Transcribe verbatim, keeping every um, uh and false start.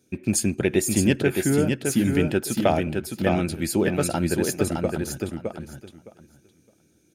sind prädestiniert dafür, sie im Winter zu tragen, wenn man sowieso etwas anderes darüber anhat.